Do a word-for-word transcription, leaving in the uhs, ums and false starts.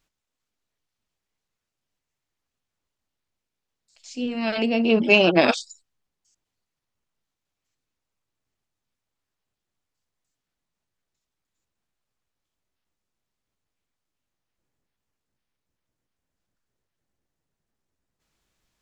Sí, marica, qué pena.